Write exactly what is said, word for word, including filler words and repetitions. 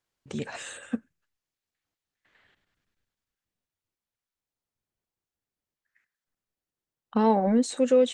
低了。哦，我们苏州